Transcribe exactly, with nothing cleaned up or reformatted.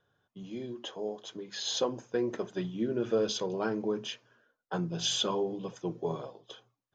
You taught me something of the universal language and the soul of the world.